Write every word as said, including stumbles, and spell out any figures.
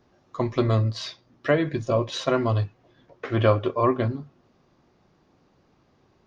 Compliments: Pray without ceremony, without the organ?